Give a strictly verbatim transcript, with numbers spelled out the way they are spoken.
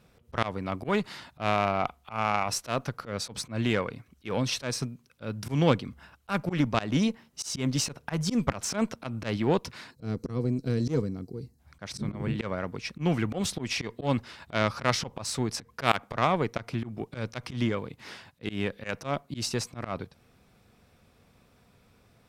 правой ногой, а остаток, собственно, левой. И он считается двуногим. А Кулибали семьдесят один процент отдает правой, левой ногой. Кажется, у него левая рабочая. Ну, в любом случае, он э, хорошо пасуется как правой, так и, любо, э, так и левой. И это, естественно, радует.